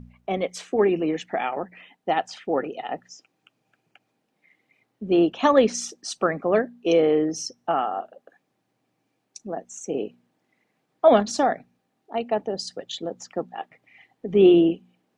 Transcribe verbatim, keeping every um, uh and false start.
and it's forty liters per hour. That's forty x. The Kelly sprinkler is, uh, let's see. Oh, I'm sorry. I got those switched. Let's go back. The